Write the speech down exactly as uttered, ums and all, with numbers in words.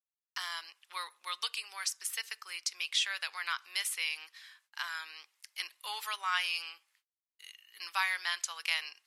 um, we're we're looking more specifically to make sure that we're not missing um, an overlying environmental, again,